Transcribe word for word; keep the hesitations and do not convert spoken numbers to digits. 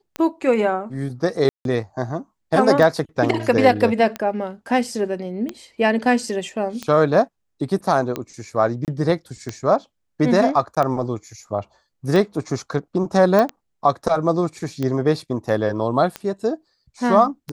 Tokyo'ya. yüzde elli. Hı hı. Hem de Tamam. gerçekten Bir dakika bir dakika yüzde elli. bir dakika ama kaç liradan inmiş? Yani kaç lira şu an? Şöyle iki tane uçuş var. Bir direkt uçuş var. Hı Bir de hı. aktarmalı uçuş var. Direkt uçuş kırk bin T L. Aktarmalı uçuş yirmi beş bin T L normal fiyatı. Şu Ha. an